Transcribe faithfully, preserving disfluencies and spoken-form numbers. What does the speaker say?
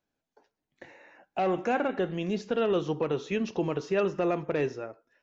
El càrrec administra les operacions comercials de l'empresa.